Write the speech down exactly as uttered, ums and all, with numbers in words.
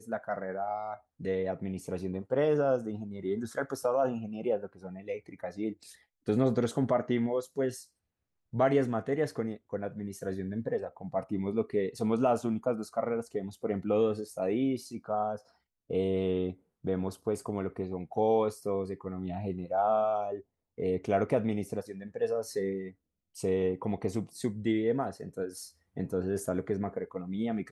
la carrera de administración de empresas, de ingeniería industrial, pues todas las ingenierías, lo que son eléctricas, y entonces nosotros compartimos pues varias materias con, con administración de empresa. Compartimos lo que somos las únicas dos carreras que vemos, por ejemplo, dos estadísticas, eh, vemos pues como lo que son costos, economía general. Eh, claro que administración de empresas se, se como que sub- subdivide más, entonces, entonces está lo que es macroeconomía,